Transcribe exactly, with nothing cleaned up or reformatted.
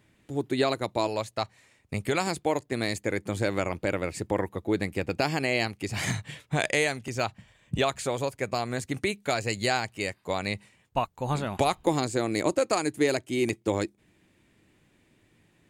puhuttu jalkapallosta, niin kyllähän sporttimeisterit on sen verran perversi porukka kuitenkin, että tähän E M-kisa, E M-kisa jaksoon sotketaan myöskin pikkaisen jääkiekkoa, niin pakkohan se on. Pakkohan se on, niin otetaan nyt vielä kiinni tuohon